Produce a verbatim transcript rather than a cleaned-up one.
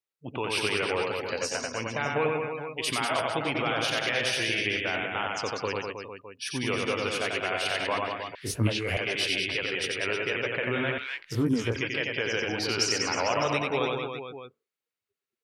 utolsó éve volt a Fidesz szempontjából, és már a Covid-válság első évében látszott, hogy, hogy súlyos gazdasági válság van, és a megélhetési kérdések előtérbe kerülnek. Ez úgy nézett ki, kétezer-húsz őszén már a harmadik volt,